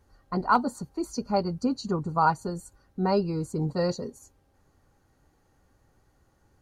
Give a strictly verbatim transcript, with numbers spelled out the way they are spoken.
and other sophisticated digital devices may use inverters.